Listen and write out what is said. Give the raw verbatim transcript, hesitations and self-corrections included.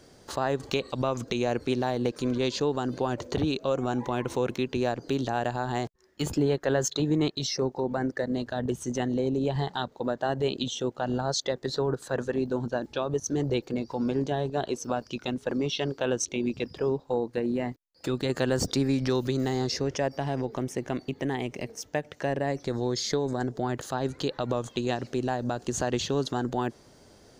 Five के above TRP लाए, लेकिन ये शो वन पॉइंट थ्री और वन पॉइंट फोर की टीआरपी ला रहा है। इसलिए कलर्स टीवी ने इस शो को बंद करने का डिसीजन ले लिया है। आपको बता दें, इस शो का लास्ट एपिसोड फरवरी दो हज़ार चौबीस में देखने को मिल जाएगा। इस बात की कंफर्मेशन कलर्स टीवी के थ्रू हो गई है, क्योंकि कलर्स टीवी जो भी नया शो चाहता है वो कम से कम इतना एक एक्सपेक्ट कर रहा है कि वो शो वन पॉइंट फाइव के अबव टीआरपी लाए। बाकी सारे शोज़ वन पॉइंट